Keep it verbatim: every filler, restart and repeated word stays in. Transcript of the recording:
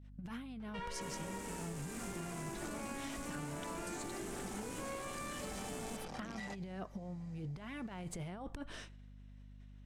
waar je nou precies heen kan, hoe je moet aanbieden om je daarbij te helpen.